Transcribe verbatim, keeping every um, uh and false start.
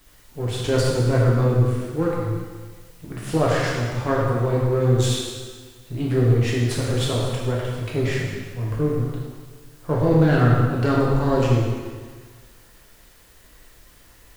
or suggested a better mode of working, it would flush like the heart of a white rose, and eagerly she would set herself to rectification or improvement. Her whole manner, a dumb apology,